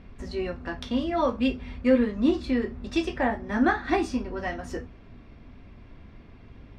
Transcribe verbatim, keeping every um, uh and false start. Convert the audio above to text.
しがつじゅうよっか金曜日夜にじゅういちじから生配信でございます。